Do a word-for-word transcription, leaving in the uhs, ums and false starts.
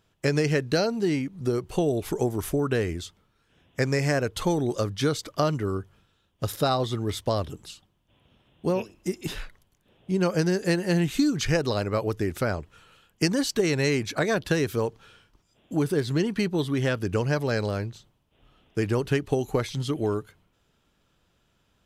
And they had done the, the poll for over four days, and they had a total of just under a thousand respondents. Well, it, you know, and, and and a huge headline about what they'd found. In this day and age, I got to tell you, Philip, with as many people as we have that don't have landlines, they don't take poll questions at work,